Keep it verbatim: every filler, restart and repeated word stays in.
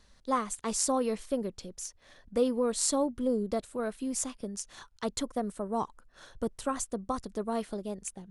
Last I saw your fingertips. They were so blue that for a few seconds I took them for rock, but thrust the butt of the rifle against them.